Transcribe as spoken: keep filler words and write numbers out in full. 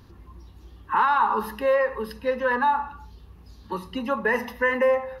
हाँ, उसके उसके जो है ना, उसकी जो बेस्ट फ्रेंड है